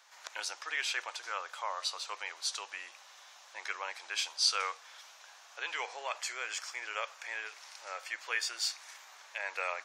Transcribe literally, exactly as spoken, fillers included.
It was in pretty good shape when I took it out of the car, so I was hoping it would still be in good running condition. So I didn't do a whole lot to it. I just cleaned it up, painted it uh, a few places, and uh,